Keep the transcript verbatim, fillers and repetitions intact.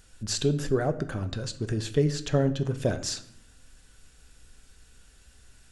and stood throughout the contest with his face turned to the fence.